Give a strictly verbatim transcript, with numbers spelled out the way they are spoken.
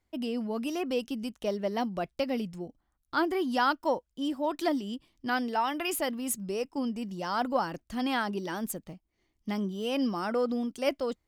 ಮನೆಗೆ ಒಗಿಲೇಬೇಕಿದ್ದಿದ್ ಕೆಲ್ವೆಲ್ಲ ಬಟ್ಟೆಗಳಿದ್ವು. ಆದ್ರೆ ಯಾಕೋ ಈ ಹೋಟ್ಲಲ್ಲಿ ನಾನ್ ಲಾಂಡ್ರಿ ಸರ್ವಿಸ್ ಬೇಕೂಂದಿದ್ದು ಯಾರ್ಗೂ ಅರ್ಥನೇ ಆಗಿಲ್ಲ ಅನ್ಸತ್ತೆ. ನಂಗ್ ಏನ್ ಮಾಡೋದೂಂತ್ಲೇ ತೋಚ್ತಿಲ್ಲ.